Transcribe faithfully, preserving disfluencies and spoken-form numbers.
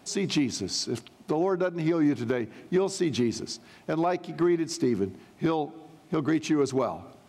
See Jesus. If the Lord doesn't heal you today, you'll see Jesus. And like he greeted Stephen, he'll, he'll greet you as well.